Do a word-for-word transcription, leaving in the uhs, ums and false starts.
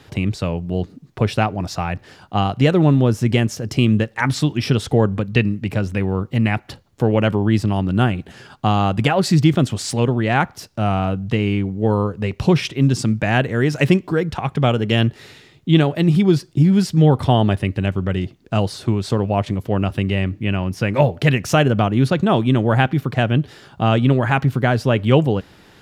team, so we'll push that one aside. Uh, the other one was against a team that absolutely should have scored but didn't because they were inept for whatever reason on the night. Uh, the Galaxy's defense was slow to react. Uh, they were they pushed into some bad areas. I think Greg talked about it again. You know, and he was he was more calm, I think, than everybody else who was sort of watching a four nothing game, you know, and saying, oh, get excited about it. He was like, no, you know, we're happy for Kevin. Uh, you know, we're happy for guys like Joveljic.